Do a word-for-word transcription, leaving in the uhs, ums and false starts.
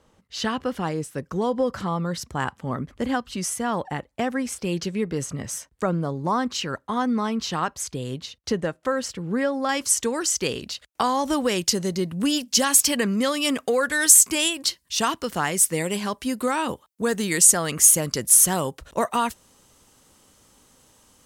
Shopify is the global commerce platform that helps you sell at every stage of your business. From the launch your online shop stage to the first real-life store stage, all the way to the did we just hit a million orders stage. Shopify's there to help you grow. Whether you're selling scented soap or off